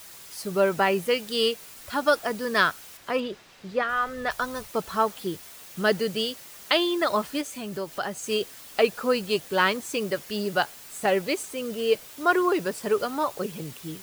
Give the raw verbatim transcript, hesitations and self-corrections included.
ꯁꯨꯄꯔꯚꯥꯏꯖꯔꯒꯤ ꯊꯕꯛ ꯑꯗꯨꯅ ꯑꯩ ꯌꯥꯝꯅ ꯑꯉꯛꯄ ꯐꯥꯎꯈꯤ ꯃꯗꯨꯗꯤ ꯑꯩꯅ ꯑꯣꯐꯤꯁ ꯁꯦꯡꯗꯣꯛꯄ ꯑꯁꯤ ꯑꯩꯈꯣꯏꯒꯤ ꯀ꯭ꯂꯥꯏꯟꯠꯁꯤꯡꯗ ꯄꯤꯕ ꯁꯔꯕꯤꯁꯁꯤꯡꯒꯤ ꯃꯔꯨꯑꯣꯏꯕ ꯁꯔꯨꯛ ꯑꯃ ꯑꯣꯏꯍꯟꯈꯤ꯫